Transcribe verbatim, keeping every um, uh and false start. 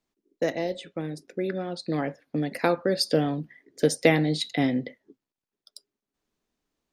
The edge runs three miles north from the Cowper Stone to Stanage End.